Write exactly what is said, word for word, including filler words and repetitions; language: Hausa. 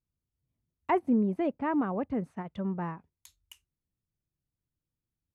Azumi zai kama watan Satumba.